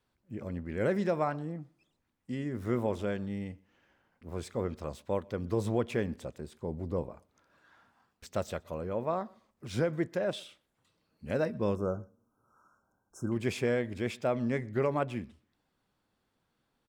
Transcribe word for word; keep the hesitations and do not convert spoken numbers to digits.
I oni byli rewidowani i wywożeni wojskowym transportem do Złocieńca, to jest koło Budowa, stacja kolejowa, żeby też, nie daj Boże, ci ludzie się gdzieś tam nie gromadzili.